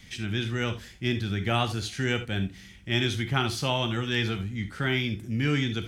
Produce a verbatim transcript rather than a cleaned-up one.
of Israel into the Gaza Strip. And, and as we kind of saw in the early days of Ukraine, millions of